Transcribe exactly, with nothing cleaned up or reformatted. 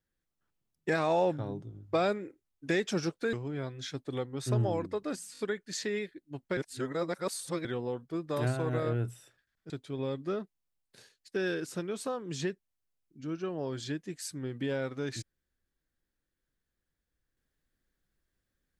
Ya o Kaldı. ben de çocukta yanlış hatırlamıyorsam Hmm. orada da sürekli şeyi bu Petrograd'a su veriyorlardı. Daha Ha, sonra evet. satıyorlardı. İşte sanıyorsam Jet Jojo mu Jetix mi bir yerde işte